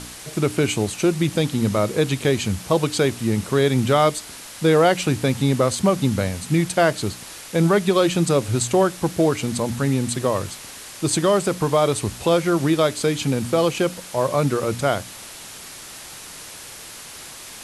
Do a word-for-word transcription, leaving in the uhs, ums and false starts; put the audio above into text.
Elected officials should be thinking about education, public safety, and creating jobs. They are actually thinking about smoking bans, new taxes, and regulations of historic proportions on premium cigars. The cigars that provide us with pleasure, relaxation, and fellowship are under attack.